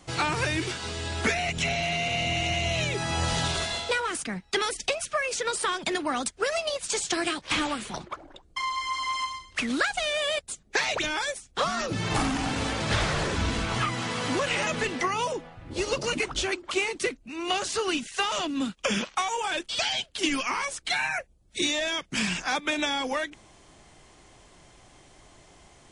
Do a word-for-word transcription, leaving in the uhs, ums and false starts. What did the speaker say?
I'm Biggie! Now, Oscar, the most inspirational song in the world really needs to start out powerful. Love it! Hey, guys! What happened, bro? You look like a gigantic, muscly thumb. Oh, I thank you, Oscar! Yep, I've been uh, working...